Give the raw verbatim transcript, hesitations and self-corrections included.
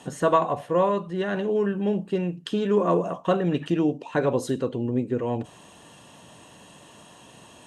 سبع أفراد يعني قُل ممكن كيلو أو أقل من الكيلو بحاجة بسيطة تمنمية جرام.